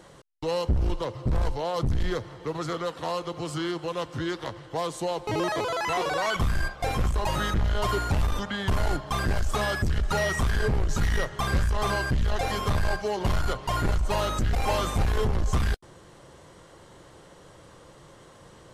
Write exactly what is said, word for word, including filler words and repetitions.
Sua puta tá vazia, dama gelecada por cima na pica. Faz sua puta, caralho. Essa piranha do Parque União, essa de fazer orgia. Essa novinha que dá na volanda, essa de fazer orgia.